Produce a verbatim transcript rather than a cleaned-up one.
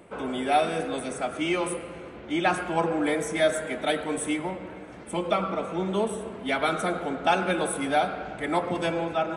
Oportunidades, los desafíos y las turbulencias que trae consigo son tan profundos y avanzan con tal velocidad que no podemos darnos